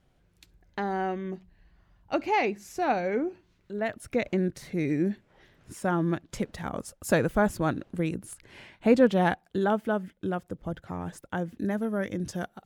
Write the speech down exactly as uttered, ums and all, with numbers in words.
Um, okay, so let's get into some tip towels. So the first one reads, "Hey Georgette, love, love, love the podcast. I've never wrote into